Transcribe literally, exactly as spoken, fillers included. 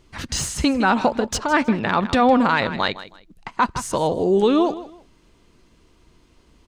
I have to sing that all the time now, don't I? I'm like, absolute.